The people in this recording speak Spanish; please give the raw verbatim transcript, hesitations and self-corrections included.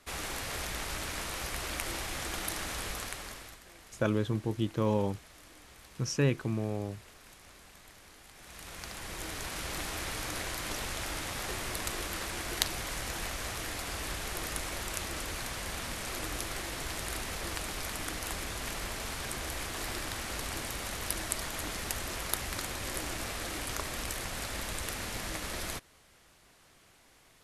Tal vez un poquito, no sé, como...